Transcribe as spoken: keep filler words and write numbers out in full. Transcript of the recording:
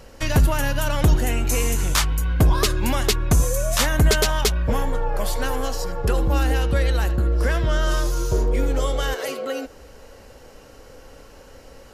That's why I got on Luke ain't kicking. Money, turn it up, mama. Gon' slam her some dope, her hair gray like a grandma. You know my ice bling.